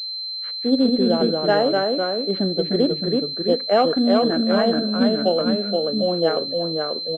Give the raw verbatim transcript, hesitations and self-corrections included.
Spiritualiteit is een begrip dat elke mens een eigen invulling oanjouwt.